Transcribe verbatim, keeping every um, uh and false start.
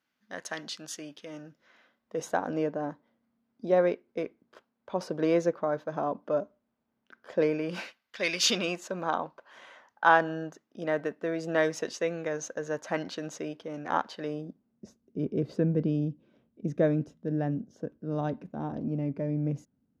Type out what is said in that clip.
attention seeking, this, that and the other. Yeah, it, it possibly is a cry for help, but clearly clearly she needs some help. And, you know, that there is no such thing as, as attention seeking. Actually, if somebody is going to the lengths like that, you know, going missing,